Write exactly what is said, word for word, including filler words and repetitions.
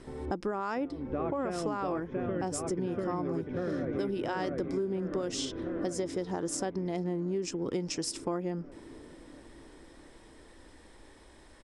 A bride or a flower? asked Demi calmly, though he eyed the blooming bush as if it had a sudden and unusual interest for him.